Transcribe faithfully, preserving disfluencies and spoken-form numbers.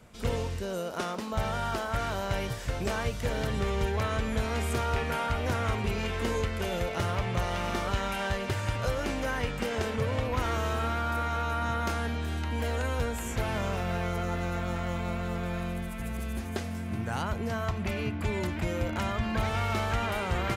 Ku keamai ngai kenuan nesal nang ambiku keamai engai kenuan nesal ndak ngambiku keamai.